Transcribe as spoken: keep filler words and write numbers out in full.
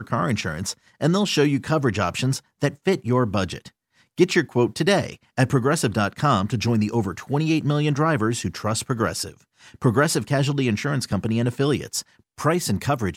for car insurance, and they'll show you coverage options that fit your budget. Get your quote today at Progressive dot com to join the over twenty-eight million drivers who trust Progressive. Progressive Casualty Insurance Company and Affiliates. Price and coverage